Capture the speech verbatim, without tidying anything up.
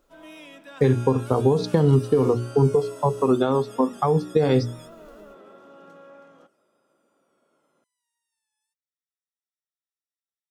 El portavoz que anunció los puntos otorgados por Austria es